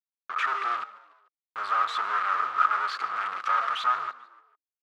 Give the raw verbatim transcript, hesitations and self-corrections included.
Triple is also at a risk of ninety-five percent.